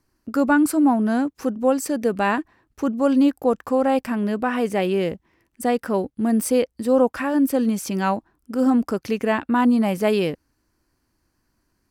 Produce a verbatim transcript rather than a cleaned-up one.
गोबां समावनो फुटबल सोदोबा फुटबलनि क'डखौ रायखांनो बाहायजायो, जायखौ मोनसे जर'खा ओनसोलनि सिङाव गोहोम खोख्लैग्रा मानिनाय जायो।